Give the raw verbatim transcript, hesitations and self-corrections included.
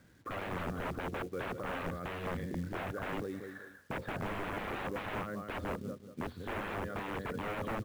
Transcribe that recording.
probably not memorable, but um, I don't know exactly what's happening behind. Doesn't necessarily understand